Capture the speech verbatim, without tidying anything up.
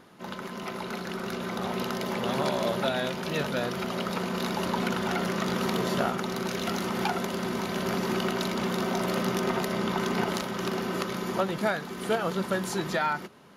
然后再面粉一下。 然后你看，虽然我是分次加，